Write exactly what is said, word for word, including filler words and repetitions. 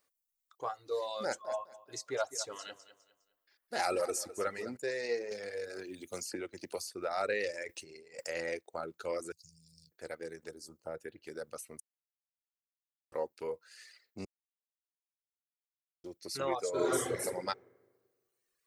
quando Beh, ho l'ispirazione. Beh, allora sicuramente il consiglio che ti posso dare è che è qualcosa che per avere dei risultati richiede abbastanza troppo tutto No, subito, assolutamente. insomma, ma